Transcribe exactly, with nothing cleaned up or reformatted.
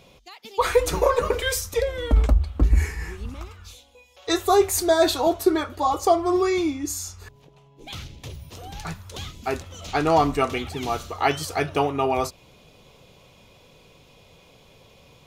I don't understand. It's like Smash Ultimate bots on release. I, I, I know I'm jumping too much, but I just I don't know what else.